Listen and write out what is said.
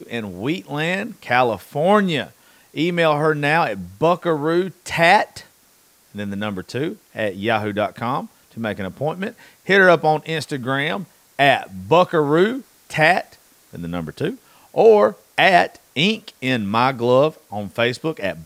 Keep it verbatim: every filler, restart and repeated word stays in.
in Wheatland, California. Email her now at buckarootat, and then the number two, at yahoo dot com to make an appointment. Hit her up on Instagram at buckarootat, and the number two, or at Ink in My Glove on Facebook at